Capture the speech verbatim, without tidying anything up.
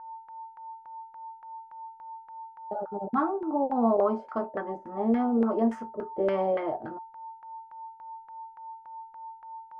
もうマンゴーは美味しかったですね。もう安くて、あの